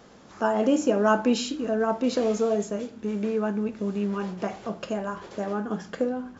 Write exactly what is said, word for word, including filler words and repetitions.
but at least your rubbish your rubbish also is like maybe one week only one bag okay lah that one okay lor